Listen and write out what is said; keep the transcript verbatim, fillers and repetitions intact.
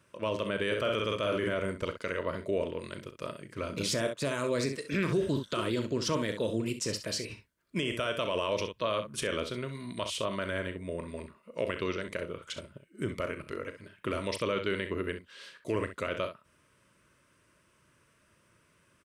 valtamedia tai tätä lineaarinen telkkari on vähän kuollut, niin tota, kyllähän niin tässä... sä, sä haluaisit hukuttaa jonkun somekohun itsestäsi. Niin, tai tavallaan osoittaa, siellä sen massaan menee niin kuin muun mun omituisen käytöksen ympärinä pyöriminen. Kyllähän musta löytyy niin kuin hyvin kulmikkaita